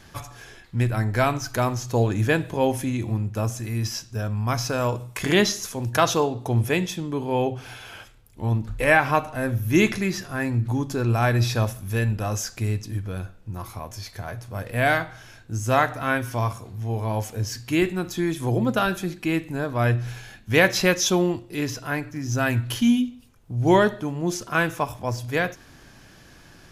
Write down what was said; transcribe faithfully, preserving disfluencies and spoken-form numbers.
mit einem ganz, ganz tollen Eventprofi und das ist der Marcel Christ von Kassel Convention Büro. Und er hat wirklich eine gute Leidenschaft, wenn das geht über Nachhaltigkeit, weil er sagt einfach, worauf es geht natürlich, worum es einfach geht, ne? Weil Wertschätzung ist eigentlich sein Key Word, du musst einfach was wert